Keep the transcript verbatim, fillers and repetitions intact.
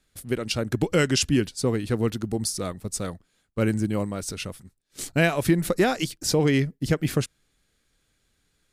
wird anscheinend gebu- äh, gespielt. Sorry, ich wollte gebumst sagen, Verzeihung. Bei den Seniorenmeisterschaften. Naja, auf jeden Fall, ja, ich, sorry, ich habe mich verstanden.